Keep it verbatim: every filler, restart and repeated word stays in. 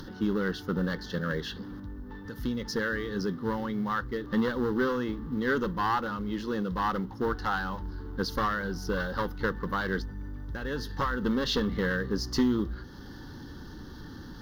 healers for the next generation. The Phoenix area is a growing market, and yet we're really near the bottom, usually in the bottom quartile, as far as uh, healthcare providers. That is part of the mission here, is to